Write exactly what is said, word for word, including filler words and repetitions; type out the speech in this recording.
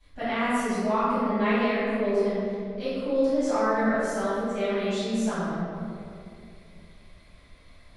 But as his walk in the night air cooled him, it cooled his ardor of self-examination somewhat.